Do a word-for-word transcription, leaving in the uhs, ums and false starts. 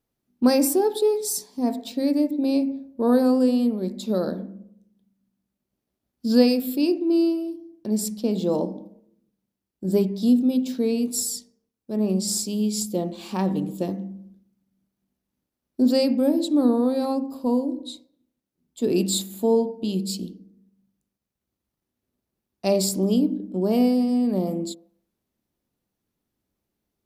My subjects have treated me royally in return. They feed me on a schedule. They give me treats when I insist on having them. They brush my royal coat to its full beauty. I sleep when and